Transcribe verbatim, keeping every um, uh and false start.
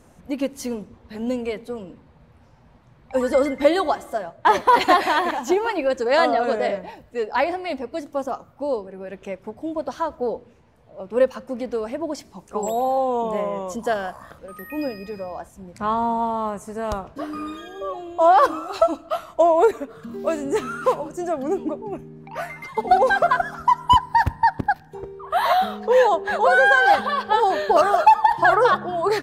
이렇게 지금 뵙는 게 좀 요즘 뵈려고 왔어요. 네. 질문이 이거죠. 왜 왔냐고. 어, 네. 네. 아이 선배님 뵙고 싶어서 왔고, 그리고 이렇게 곡 홍보도 하고, 어, 노래 바꾸기도 해보고 싶었고, 네, 진짜 이렇게 꿈을 이루러 왔습니다. 아, 진짜. 어, 어, 어, 어 진짜, 어, 진짜 우는 거. 어머, 어머, 어, 세상에. 어머, 바로, 바로, 어머.